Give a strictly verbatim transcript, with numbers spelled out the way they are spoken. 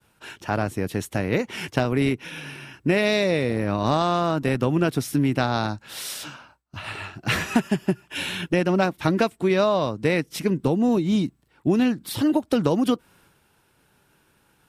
잘하세요. 제 스타일. 자, 우리 네, 아, 네, 너무나 좋습니다. 네, 너무나 반갑고요. 네, 지금 너무 이 오늘 선곡들 너무 좋.